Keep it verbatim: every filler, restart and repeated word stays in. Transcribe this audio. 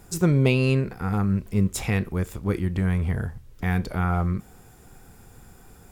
is the main um, intent with what you're doing here? And um,